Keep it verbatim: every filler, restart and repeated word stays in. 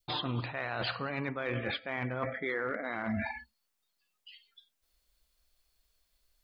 awesome task for anybody to stand up here and